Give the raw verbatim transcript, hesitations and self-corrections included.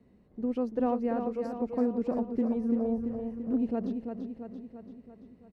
Dużo zdrowia, dużo spokoju, dużo optymizmu, długich lat życia.